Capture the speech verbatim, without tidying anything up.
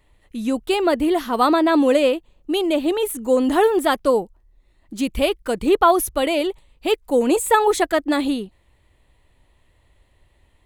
यू.के.मधील हवामानामुळे मी नेहमीच गोंधळून जातो, जिथे कधी पाऊस पडेल हे कोणीच सांगू शकत नाही.